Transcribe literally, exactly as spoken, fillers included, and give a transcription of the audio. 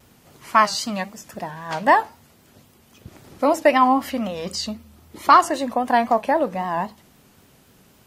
faixinha costurada. Vamos pegar um alfinete, fácil de encontrar em qualquer lugar.